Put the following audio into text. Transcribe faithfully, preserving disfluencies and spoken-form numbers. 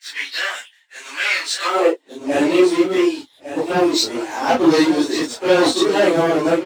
to be done. And the man's done it, and it needs to be, and I believe it's best to hang on and make